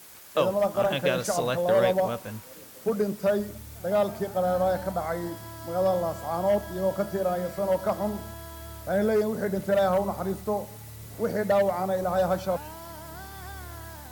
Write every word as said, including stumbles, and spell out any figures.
ciidamada qaranka ee shacabka labadaba ku dhintay dagaalkii qaraara ee ka dhacay magaalada Laascaanood iyagoo ka tiiraaysan oo ka xun ay leeyihiin wixii dhintay Ilaahay ha u naxariisto wixii dhaawacana Ilaahay ha shaafiyo